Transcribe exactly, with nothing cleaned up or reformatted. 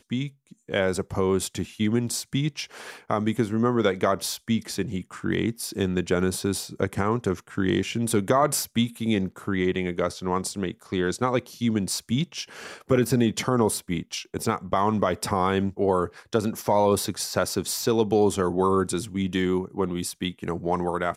speak as opposed to human speech, um, because remember that God speaks and he creates in the Genesis account of creation. So God speaking and creating, Augustine wants to make clear, it's not like human speech, but it's an eternal speech. It's not bound by time or doesn't follow successive syllables or words as we do when we speak, you know, one word after